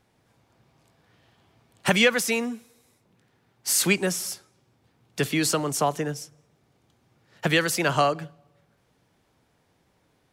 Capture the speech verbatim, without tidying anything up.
Have you ever seen sweetness diffuse someone's saltiness? Have you ever seen a hug